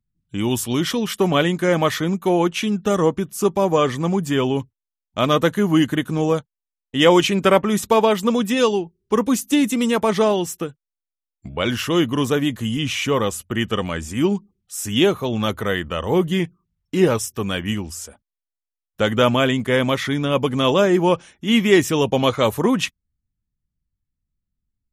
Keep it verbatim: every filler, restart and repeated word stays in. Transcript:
и услышал, что маленькая машинка очень торопится по важному делу. Она так и выкрикнула: «Я очень тороплюсь по важному делу! Пропустите меня, пожалуйста!» Большой грузовик еще раз притормозил, съехал на край дороги и остановился. Тогда маленькая машина обогнала его и, весело помахав ручкой,